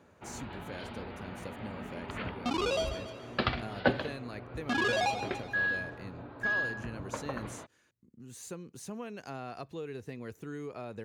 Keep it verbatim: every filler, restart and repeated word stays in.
super fast double time stuff, no effects. That was uh, but then like they might have took all that in college and ever since. Some someone uh, uploaded a thing where through uh, their